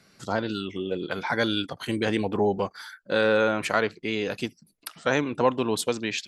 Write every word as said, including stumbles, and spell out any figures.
هل ال- الحاجه اللي طابخين بيها دي مضروبه؟ آه، مش عارف ايه، اكيد. فاهم انت برضو الوسواس